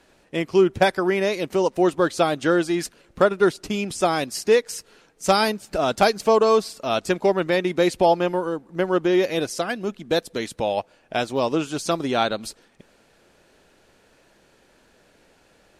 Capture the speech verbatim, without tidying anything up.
include Pecorino and Philip Forsberg signed jerseys, Predators team signed sticks, signed uh, Titans photos, uh, Tim Corbin Vandy baseball memor- memorabilia, and a signed Mookie Betts baseball as well. Those are just some of the items.